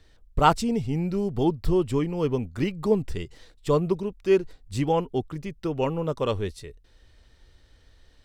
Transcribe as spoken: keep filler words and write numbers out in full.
প্রাচীন হিন্দু, বৌদ্ধ, জৈন এবং গ্রীক গ্রন্থে চন্দ্রগুপ্তের জীবন ও কৃতিত্ব বর্ণনা করা হয়েছে।